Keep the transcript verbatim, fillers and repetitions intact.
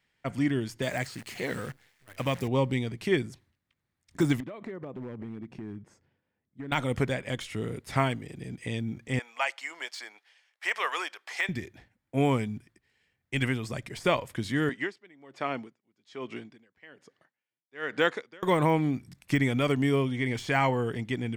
have leaders that actually care right. about the well-being of the kids. Because if you don't care about the well-being of the kids, you're not going to put that extra time in. And, and, and like you mentioned, people are really dependent on individuals like yourself because you're you're spending more time with, with the children than their parents are. They're they're they're going home, getting another meal, getting a shower, and getting into